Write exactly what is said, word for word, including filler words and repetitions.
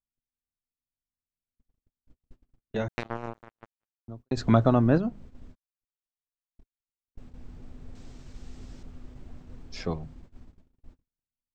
E a- não conheço. Como é que é o nome mesmo? Show.